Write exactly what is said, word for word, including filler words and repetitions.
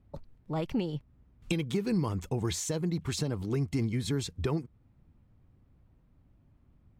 Like me. In a given month, over seventy percent of LinkedIn users don't